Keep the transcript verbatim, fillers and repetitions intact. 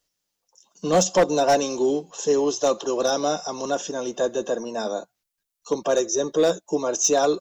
No es pot negar a ningú fer ús del programa amb una finalitat determinada, com per exemple comercial